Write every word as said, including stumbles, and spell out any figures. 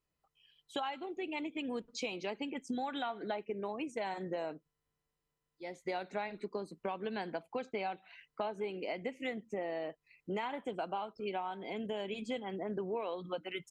So I don't think anything would change. I think it's more lo- like a noise, and uh, yes, they are trying to cause a problem, and of course they are causing a different uh, narrative about Iran in the region and in the world, whether it's